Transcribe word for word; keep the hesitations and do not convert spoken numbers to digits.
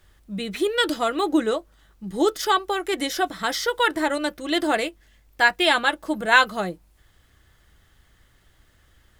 বিভিন্ন ধর্মগুলো ভূত সম্পর্কে যেসব হাস্যকর ধারণা তুলে ধরে তাতে আমার খুব রাগ হয়।